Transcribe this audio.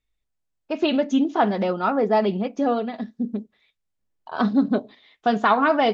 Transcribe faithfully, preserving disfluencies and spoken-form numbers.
Cái phim nó chín phần là đều nói về gia đình hết trơn á. Phần sáu nói về